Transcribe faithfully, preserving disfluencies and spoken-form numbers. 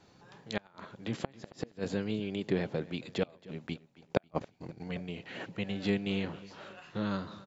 Yeah, define success doesn't mean you need to have a big job, a big type of mana~ manager name. Ah,